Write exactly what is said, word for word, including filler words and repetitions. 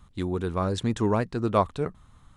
You would advise me to write to the doctor?